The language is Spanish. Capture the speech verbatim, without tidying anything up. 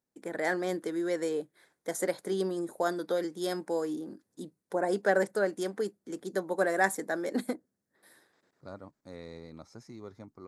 que realmente vive de, de hacer streaming, jugando todo el tiempo y, y por ahí perdés todo el tiempo y le quita un poco la gracia también. Claro, eh, no sé si, por ejemplo,